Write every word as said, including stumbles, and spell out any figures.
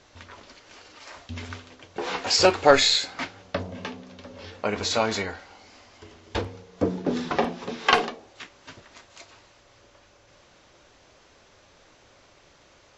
a silk purse out of a sow's ear.